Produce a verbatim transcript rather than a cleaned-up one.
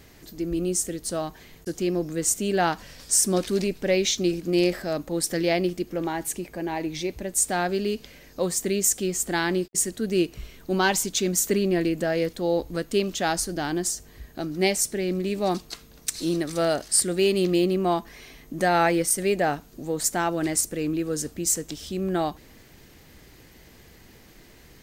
Tudi ministrico o tem obvestila, smo tudi prejšnjih dneh po ustaljenih diplomatskih kanalih že predstavili avstrijski strani, ki se tudi v marsičem strinjali, da je to v tem času danes nesprejemljivo in v Sloveniji menimo, da je seveda v ustavo nesprejemljivo zapisati himno.